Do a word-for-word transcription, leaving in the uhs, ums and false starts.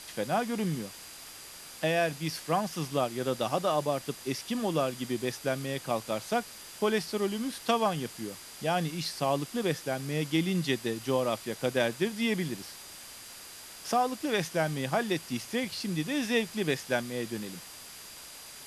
fena görünmüyor. Eğer biz Fransızlar ya da daha da abartıp Eskimolar gibi beslenmeye kalkarsak kolesterolümüz tavan yapıyor. Yani iş sağlıklı beslenmeye gelince de coğrafya kaderdir diyebiliriz. Sağlıklı beslenmeyi hallettiysek şimdi de zevkli beslenmeye dönelim.